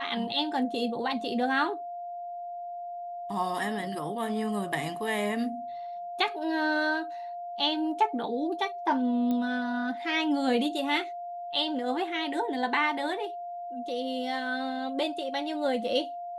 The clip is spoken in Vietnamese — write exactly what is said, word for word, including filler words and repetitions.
Bạn em cần chị rủ bạn chị được không? Ờ, em định rủ bao nhiêu người bạn của em? Chắc ờ, em chắc đủ chắc tầm ờ, hai người đi chị ha. Em nữa với hai đứa nữa là ba đứa đi. Chị ờ, bên chị bao nhiêu người chị?